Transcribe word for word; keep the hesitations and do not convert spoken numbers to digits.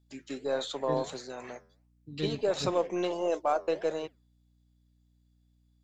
ठीक है, सुबह ऑफिस जाना है, ठीक है, सब अपने बातें करें।